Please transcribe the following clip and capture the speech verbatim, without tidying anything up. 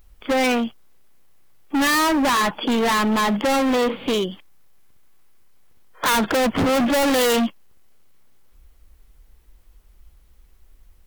J. Nazatira Majolesi. Agopujole.